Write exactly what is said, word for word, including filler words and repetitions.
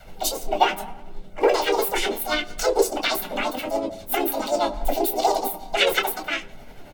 Geschichten bewährt. Nur der Johannes Johannes, der kennt nicht die begeisterten Leute, von denen sonst in der Regel zu finden die Rede ist. Johannes hat es nicht wahr.